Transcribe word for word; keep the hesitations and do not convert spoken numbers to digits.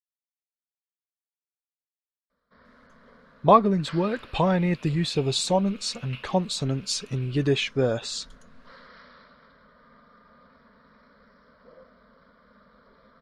Margolin's work pioneered the use of assonance and consonance in Yiddish verse.